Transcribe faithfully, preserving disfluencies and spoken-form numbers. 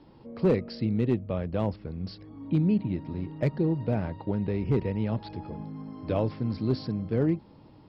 Clicks emitted by dolphins immediately echo back when they hit any obstacle. Dolphins listen very